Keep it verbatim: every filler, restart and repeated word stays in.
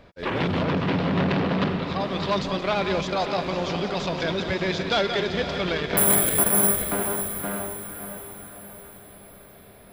De gouden glans van de radio straalt af van onze Lucas-antennes bij deze duik in het hitverleden.